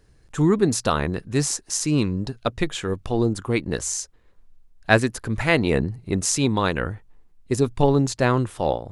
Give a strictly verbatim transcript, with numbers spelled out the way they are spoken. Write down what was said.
To Rubinstein, this seemed a picture of Poland's greatness, as its companion, in C minor, is of Poland's downfall.